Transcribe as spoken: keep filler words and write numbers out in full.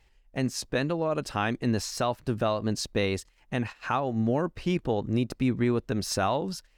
and spend a lot of time in the self-development space and how more people need to be real with themselves